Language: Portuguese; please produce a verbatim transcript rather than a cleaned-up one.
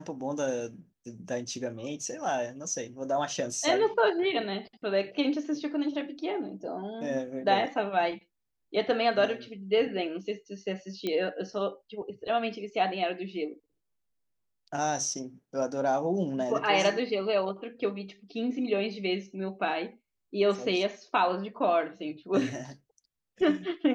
bom da, da antigamente, sei lá, não sei, vou dar uma chance. Sabe? É nostalgia, né? Tipo, é que a gente assistiu quando a gente era pequeno, então é, dá essa vibe. E eu também adoro é. o tipo de desenho, não sei se você assistia, eu, eu sou tipo, extremamente viciada em Era do Gelo. Ah, sim, eu adorava o um, né? Depois... A Era do Gelo é outro que eu vi, tipo, quinze milhões de vezes com meu pai, e eu Nossa. sei as falas de cor, assim, tipo...